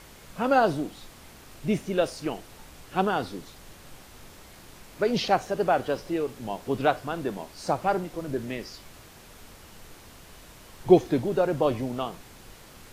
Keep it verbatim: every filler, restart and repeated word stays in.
همه از اوست، دیستیلاسیون همه از اوست. و این شخصیت برجسته ما، قدرتمند ما، سفر میکنه به مصر، گفتگو داره با یونان،